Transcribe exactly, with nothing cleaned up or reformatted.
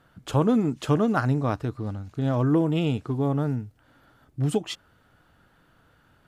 저는 저는 아닌 것 같아요. 그거는 그냥 언론이 그거는 무속